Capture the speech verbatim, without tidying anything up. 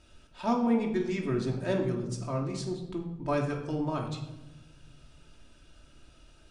How many believers in amulets are listened to by the Almighty?